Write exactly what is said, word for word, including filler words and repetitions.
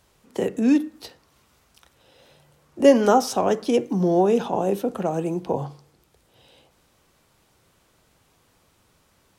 det ut. Denne saken må jeg ha en forklaring på.